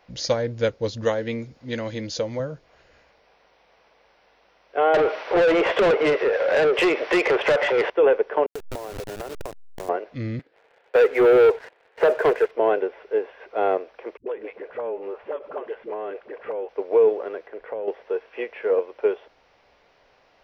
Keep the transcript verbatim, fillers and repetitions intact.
side that was driving, you know, him somewhere? Um, well, you still, you, in deconstruction, you still have a conscious mind and an unconscious mind, mm. but your subconscious mind is, is um, completely controlled, and the subconscious mind controls the will, and it controls the future of the person.